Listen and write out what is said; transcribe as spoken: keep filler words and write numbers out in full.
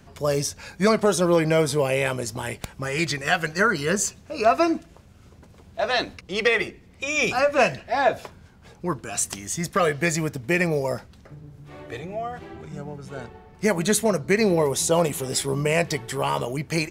place. The only person who really knows who I am is my, my agent, Evan. There he is. Hey, Evan. Evan. E, baby. E. Evan. Ev. We're besties. He's probably busy with the bidding war. Bidding war? Yeah, what was that? Yeah, we just won a bidding war with Sony for this romantic drama. We paid